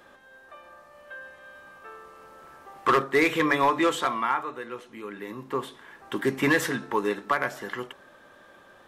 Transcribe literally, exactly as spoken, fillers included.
Protégeme, oh Dios amado, de los violentos, tú que tienes el poder para hacerlo.